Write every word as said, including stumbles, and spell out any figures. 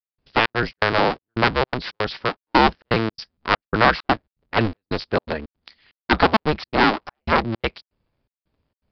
Founders Journal, number one source for all things entrepreneurship and business building. A couple weeks ago, I had Nick